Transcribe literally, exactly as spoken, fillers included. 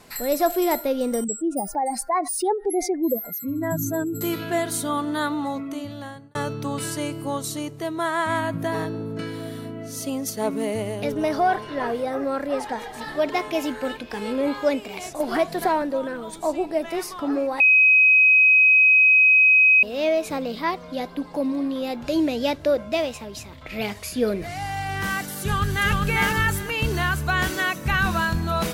Por eso fíjate bien dónde pisas, para estar siempre seguro. Las antipersonas mutilan a tus hijos y te matan sin saber. Es mejor la vida no arriesgar. Recuerda que si por tu camino encuentras objetos abandonados o juguetes como te debes alejar y a tu comunidad de inmediato debes avisar. Reacciona. Reacciona que las minas van a acabar.